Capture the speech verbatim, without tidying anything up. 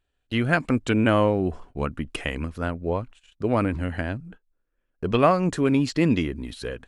Do you happen to know what became of that watch, the one in her hand? It belonged to an East Indian, you said.